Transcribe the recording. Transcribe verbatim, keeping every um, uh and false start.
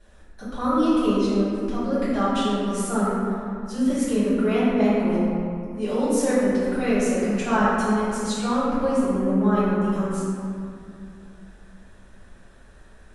Upon the occasion of the public adoption of his son, Xuthus gave a grand banquet. The old servant of Creusa contrived to mix a strong poison in the wine of the young